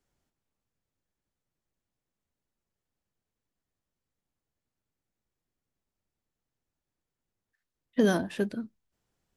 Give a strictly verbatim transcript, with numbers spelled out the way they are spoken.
是的，是的。